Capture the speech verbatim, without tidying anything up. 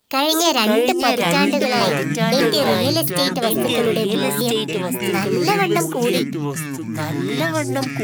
കഴിഞ്ഞ രണ്ട് പതിറ്റാണ്ടുകളായി എന്റെ റിയൽ എസ്റ്റേറ്റ് വസ്തുക്കളുടെ മൂല്യം നല്ലവണ്ണം കൂടി നല്ലവണ്ണം